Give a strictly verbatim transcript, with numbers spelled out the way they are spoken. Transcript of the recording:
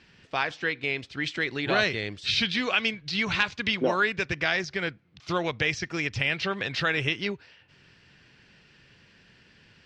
Five straight games, three straight leadoff right. games. Should you, I mean, do you have to be no. worried that the guy is going to throw a basically a tantrum and try to hit you?